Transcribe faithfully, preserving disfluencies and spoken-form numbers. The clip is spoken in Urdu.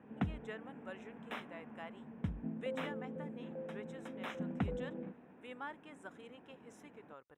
کے جرمن ورژن کی ہدایت کاری وجیا مہتا نے رچز نیشنل تھیٹر ویمار کے ذخیرے کے حصے کے طور پر